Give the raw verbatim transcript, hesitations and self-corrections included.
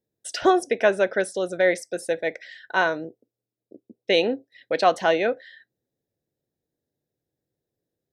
crystals because a crystal is a very specific um, thing, which I'll tell you.